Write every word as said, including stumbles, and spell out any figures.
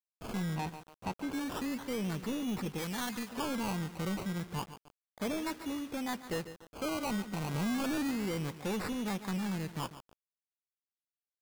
んが白龍先生の銃撃でナード・ソーラーに殺された。これが起因となって、ソーラムからモンゴル竜への交渉が叶われた。